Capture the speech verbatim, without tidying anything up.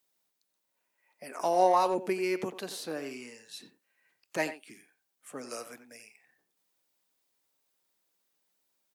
And all I will be able to say is, thank you for loving me.